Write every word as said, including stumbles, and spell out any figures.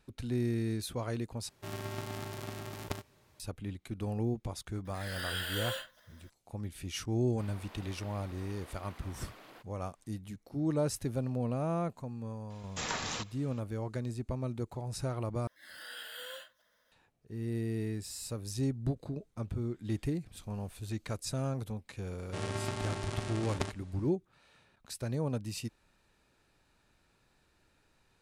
Toutes les soirées, les concerts s'appelait le queue dans l'eau parce que bah, y a la rivière. Du coup, comme il fait chaud, on invitait les gens à aller faire un plouf. Voilà. Et du coup, là, cet événement-là, comme euh, j'ai dit, on avait organisé pas mal de concerts là-bas. Et ça faisait beaucoup un peu l'été, parce qu'on en faisait quatre cinq, donc euh, c'était un peu trop avec le boulot. Donc, cette année, on a décidé